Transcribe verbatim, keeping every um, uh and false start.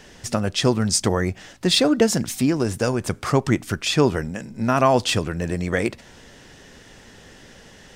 Based on a children's story, the show doesn't feel as though it's appropriate for children, not all children at any rate.